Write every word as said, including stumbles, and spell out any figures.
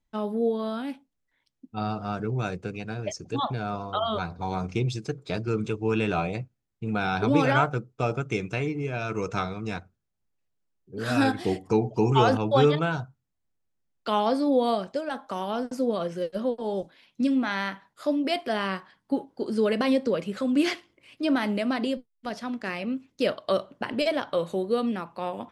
Cho vua ấy. Ờ, ờ, đúng rồi, tôi nghe nói về sự Đúng tích không? ờ, Ờ, hoàng Hồ Hoàng Kiếm sự tích trả gươm cho vua Lê Lợi ấy. Nhưng mà đúng không biết rồi ở đó. đó tôi, tôi có tìm thấy ờ, rùa thần không nha. Ờ, cụ cụ cụ rùa Có Hồ rùa nhá. Gươm á. Có rùa, tức là có rùa ở dưới hồ, nhưng mà không biết là cụ cụ rùa đấy bao nhiêu tuổi thì không biết. Nhưng mà nếu mà đi vào trong cái kiểu ở, bạn biết là ở Hồ Gươm nó có